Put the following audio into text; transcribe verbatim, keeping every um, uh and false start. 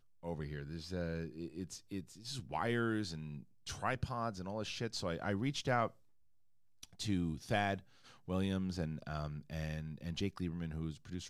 over here. There's uh, it's it's just wires and tripods and all this shit. So I, I reached out to Thad Williams and um and and Jake Lieberman, who's producer